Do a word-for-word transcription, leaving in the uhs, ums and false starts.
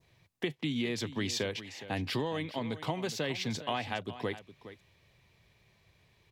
fifty years of research and drawing on the conversations I had with great